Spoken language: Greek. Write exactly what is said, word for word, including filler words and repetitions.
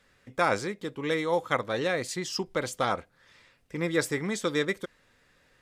κοιτάζει και του λέει «Ω χαρδαλιά, εσύ superstar». Την ίδια στιγμή στο διαδίκτυο